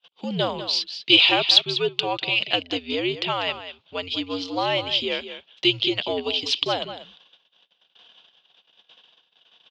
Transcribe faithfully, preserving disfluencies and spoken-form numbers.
Who knows, perhaps we were talking at the very time when he was lying here, thinking over his plan.